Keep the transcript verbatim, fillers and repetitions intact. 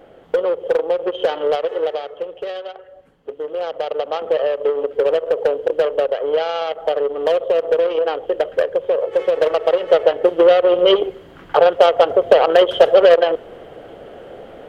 inuu furmo bishan laba iyo labaatankeeda gudoomiyaha baarlamaanka ee dowladda koonfur galbeed ayaa fariin noo soo diray inaan si dhaqso ka soo ka soo dalno fariintaas aan ku jawaabaynay arrintaas aan ku soconay shaqadeena